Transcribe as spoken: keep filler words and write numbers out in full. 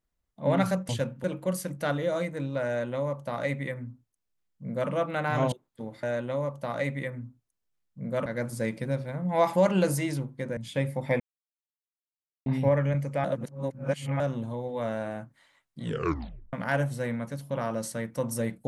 هو انا مم. خدت شدت الكورس بتاع الاي اي اللي هو بتاع اي بي ام. جربنا نعمل اه. سطوح اللي هو بتاع اي بي ام. جرب حاجات زي كده، فاهم؟ هو حوار لذيذ وكده، مش شايفه حلو. مم. حوار اللي انت تعمل اللي هو عارف زي ما تدخل على سايتات زي